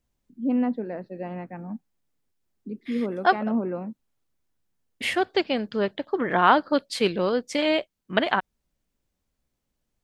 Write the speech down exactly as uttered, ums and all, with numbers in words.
ঘেন্না চলে আসে, জানি না কেন, যে কি হলো, কেন আব- হলো। সত্যি কিন্তু একটা খুব রাগ হচ্ছিল যে মানে